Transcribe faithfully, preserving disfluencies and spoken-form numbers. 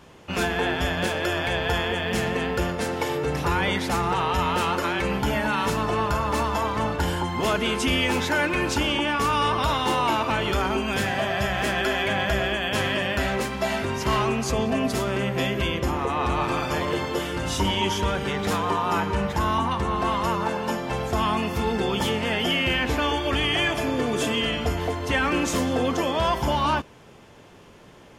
泰山呀，我的精神家园哎，苍松翠柏，溪水潺潺，仿佛爷爷手捋胡须，将诉着花。